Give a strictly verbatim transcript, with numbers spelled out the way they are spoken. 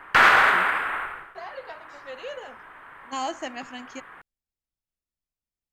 Sério, carne preferida? Nossa, é minha franquia